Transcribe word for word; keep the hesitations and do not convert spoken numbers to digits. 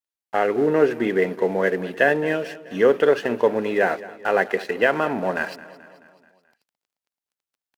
Algunos viven como ermitaños y otros en comunidad, a la que se llaman monasterios.